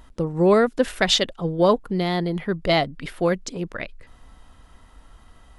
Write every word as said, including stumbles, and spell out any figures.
The roar of the freshet awoke Nan in her bed before daybreak.